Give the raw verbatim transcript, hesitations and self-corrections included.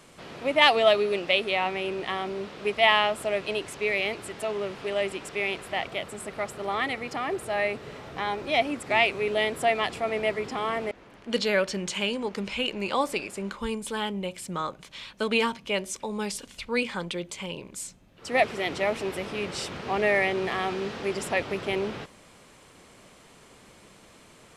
Without Willow, we wouldn't be here. I mean, um, with our sort of inexperience, it's all of Willow's experience that gets us across the line every time. So, um, yeah, he's great. We learn so much from him every time. The Geraldton team will compete in the Aussies in Queensland next month. They'll be up against almost three hundred teams. To represent Geraldton's a huge honour, and um, we just hope we can